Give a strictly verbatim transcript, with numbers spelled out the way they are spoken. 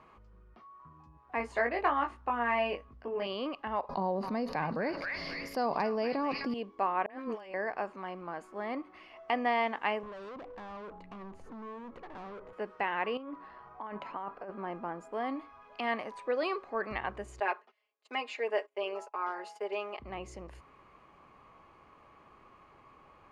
I started off by laying out all of my fabric. So I laid out the bottom layer of my muslin, and then I laid out and smoothed out the batting on top of my muslin. And it's really important at this step to make sure that things are sitting nice and